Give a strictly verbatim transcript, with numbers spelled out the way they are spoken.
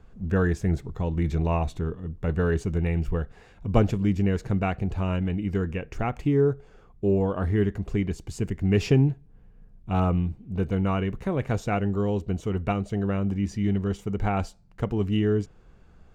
various things that were called Legion Lost, or, or by various other names, where a bunch of Legionnaires come back in time and either get trapped here or are here to complete a specific mission um, that they're not able, kind of like how Saturn Girl has been sort of bouncing around the D C universe for the past couple of years.